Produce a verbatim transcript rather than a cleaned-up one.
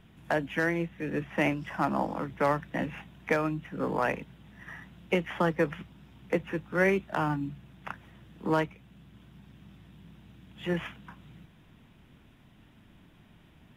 a journey through the same tunnel of darkness, going to the light. It's like a, it's a great, um, like, just